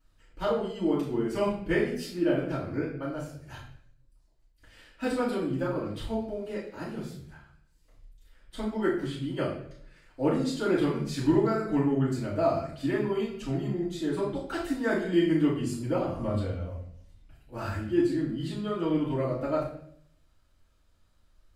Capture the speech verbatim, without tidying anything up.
바로 이 원고에서 베리칩이라는 단어를 만났습니다. 하지만 저는 이 단어는 처음 본 게 아니었습니다. 천구백구십이 년 어린 시절에 저는 집으로 가는 골목을 지나다 길에 놓인 종이 뭉치에서 똑같은 이야기를 읽은 적이 있습니다. 맞아요. 와, 이게 지금 이십 년 전으로 돌아갔다가